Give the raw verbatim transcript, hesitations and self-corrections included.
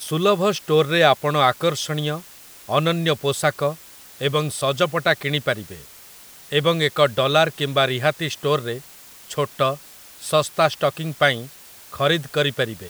ସୁଲଭ ଷ୍ଟୋରରେ ଆପଣ ଆକର୍ଷଣୀୟ, ଅନନ୍ୟ ପୋଷାକ ଏବଂ ସଜପଟା କିଣିପାରିବେ, ଏବଂ ଏକ ଡଲାର କିମ୍ବା ରିହାତି ଷ୍ଟୋରରେ ଛୋଟ, ଶସ୍ତା ଷ୍ଟକିଂ ପାଇଁ ଖରିଦ କରିପାରିବେ ।